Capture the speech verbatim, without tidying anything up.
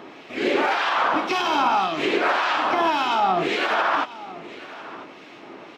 Ikaw! Ikaw! Ikaw!